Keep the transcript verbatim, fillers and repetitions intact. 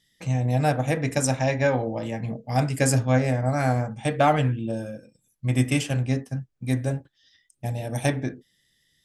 يعني انا بحب كذا حاجه، ويعني وعندي كذا هوايه. يعني انا بحب اعمل مديتيشن جدا جدا. يعني بحب